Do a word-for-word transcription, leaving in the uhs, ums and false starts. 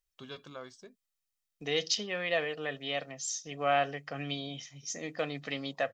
¿Tú ya te la viste? De hecho, yo voy a ir a verla el viernes, igual con mi, con mi primita,